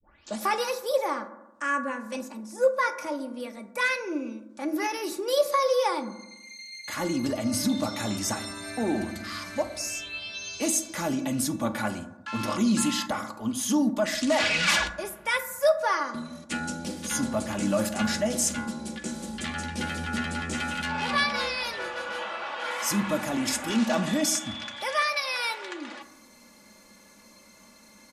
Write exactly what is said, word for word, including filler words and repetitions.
Jetzt verliere ich wieder. Aber wenn es ein Super-Kalli wäre, dann, dann würde ich nie verlieren. Kalli will ein Super-Kalli sein. Und schwupps, ist Kalli ein Super-Kalli. Und riesig stark und super schnell. Ist das super? Super-Kalli läuft am schnellsten. Gewonnen! Super-Kalli springt am höchsten.